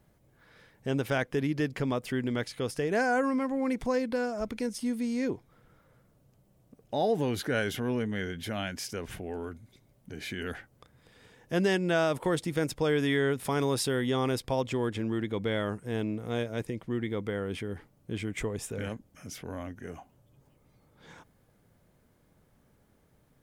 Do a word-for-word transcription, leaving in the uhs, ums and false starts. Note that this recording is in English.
And the fact that he did come up through New Mexico State. I remember when he played uh, up against U V U. All those guys really made a giant step forward this year. And then, uh, of course, Defensive Player of the Year finalists are Giannis, Paul George, and Rudy Gobert. And I, I think Rudy Gobert is your is your choice there. Yep, that's where I'll go.